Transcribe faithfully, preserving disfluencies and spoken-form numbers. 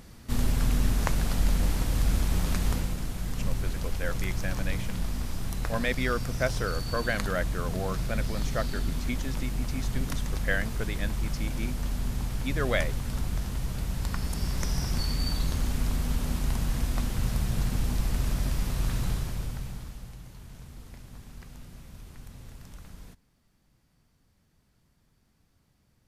Physical therapy examination. Or maybe you're a professor, a program director, or clinical instructor who teaches D P T students preparing for the N P T E. Either way,